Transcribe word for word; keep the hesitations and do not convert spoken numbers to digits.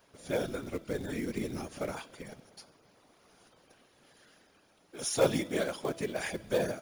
فعلا ربنا يرينا فرح قيامته. الصليب يا اخوتي الاحباء